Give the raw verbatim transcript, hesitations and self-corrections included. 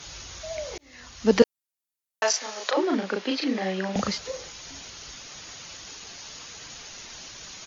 Водосток частного дома — накопительная емкость